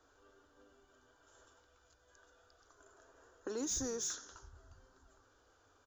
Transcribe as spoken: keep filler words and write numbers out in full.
лишишь